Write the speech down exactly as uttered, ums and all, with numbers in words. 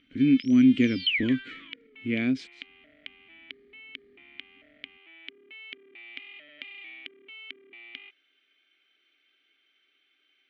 Couldn't one get a book? He asked.